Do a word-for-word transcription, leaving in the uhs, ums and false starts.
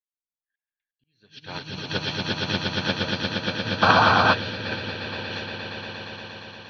Diese starke